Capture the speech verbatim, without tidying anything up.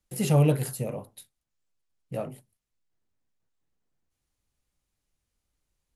عرفتش هقول لك اختيارات. يلا.